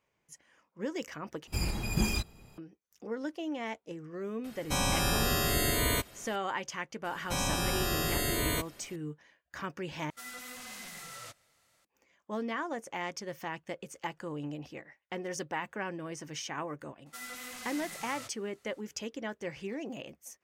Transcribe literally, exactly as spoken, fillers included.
really complicated. Um, we're looking at a room that is echoing. So I talked about how somebody may not be able to comprehend. Well, now let's add to the fact that it's echoing in here, and there's a background noise of a shower going. And let's add to it that we've taken out their hearing aids.